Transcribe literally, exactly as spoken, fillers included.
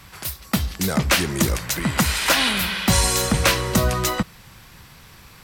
Now give me a beat.